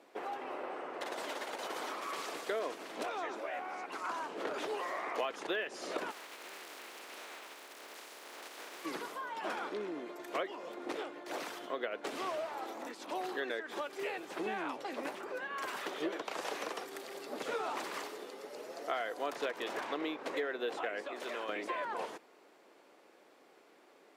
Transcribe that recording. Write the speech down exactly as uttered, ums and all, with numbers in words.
Go. Watch his webs. Watch this. Ooh. Oh God. This whole You're next. Ends now. Alright, one second. Let me get rid of this guy. He's annoying.